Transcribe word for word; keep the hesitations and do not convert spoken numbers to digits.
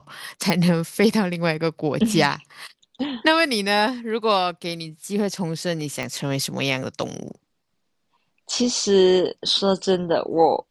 才能飞到另外一个国家。那么你呢？如果给你机会重生，你想成为什么样的动物？其实说真的，我